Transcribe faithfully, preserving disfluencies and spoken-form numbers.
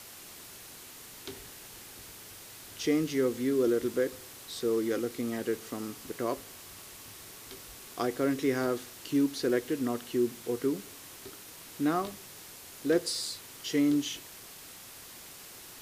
change your view a little bit so you're looking at it from the top. I currently have cube selected, not cube O two. Now let's change